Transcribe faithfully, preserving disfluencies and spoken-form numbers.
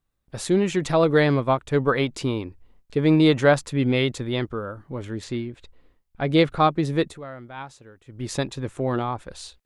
As soon as your telegram of October eighteenth, giving the address to be made to the Emperor, was received, I gave copies of it to our ambassador to be sent to the Foreign Office.